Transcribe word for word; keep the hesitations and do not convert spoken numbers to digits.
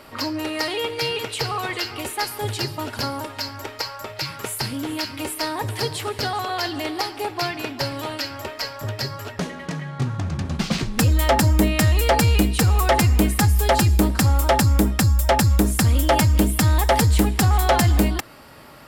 घूमे आईनी छोड़ के सासू जी पघार, सैया के साथ छुटल लगे बड़ी डर। मेला घूमे आईनी छोड़ के सासू जी पघार, सैया के साथ छुटल।